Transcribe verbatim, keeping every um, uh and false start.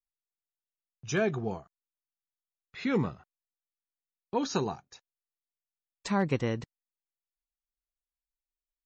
jaguar, puma, ocelot. Targeted.